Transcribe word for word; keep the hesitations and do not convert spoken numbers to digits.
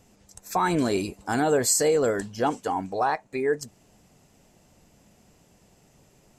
Finally, another sailor jumped on Blackbeard's